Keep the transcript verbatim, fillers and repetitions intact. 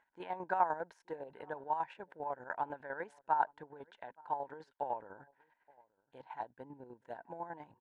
The Angareb stood in a wash of water on the very spot to which, at Calder's order, it had been moved that morning.